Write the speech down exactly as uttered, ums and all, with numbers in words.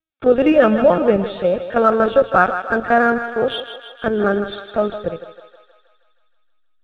Podria molt ben ser que la major part encara en fos en mans dels grecs.